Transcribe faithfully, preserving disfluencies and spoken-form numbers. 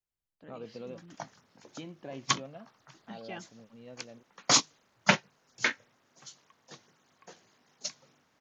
No, a ver, te lo dejo. ¿Quién traiciona a la comunidad de la